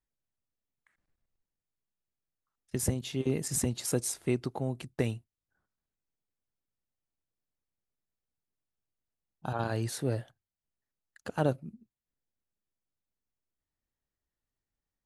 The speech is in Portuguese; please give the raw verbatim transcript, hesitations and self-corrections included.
Se sente, se sente satisfeito com o que tem. Ah, isso é. Cara,